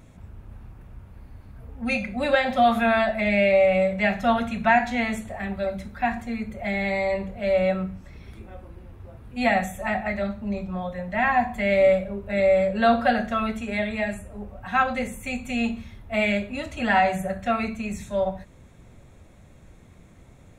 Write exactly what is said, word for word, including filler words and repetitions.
we, we went over uh, the authority budget. I'm going to cut it, and um, yes, I, I don't need more than that. Uh, uh, local authority areas, how the city uh, utilize authorities for